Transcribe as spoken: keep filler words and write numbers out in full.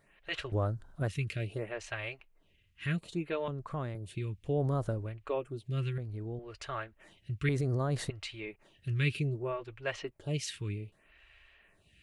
Little one, I think I hear her saying, how could you go on crying for your poor mother when God was mothering you all the time and breathing life into you and making the world a blessed place for you?